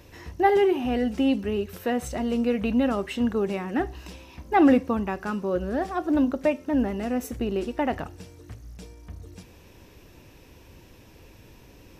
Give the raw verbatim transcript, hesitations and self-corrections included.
നല്ലൊരു healthy breakfast അല്ലെങ്കിൽ ഒരു ഡിന്നർ ഓപ്ഷൻ കൂടിയാണ് നമ്മളിപ്പോൾ ഉണ്ടാക്കാൻ പോകുന്നത്. അപ്പോൾ നമുക്ക് പെട്ടെന്ന് തന്നെ റെസിപ്പിയിലേക്ക് കടക്കാം.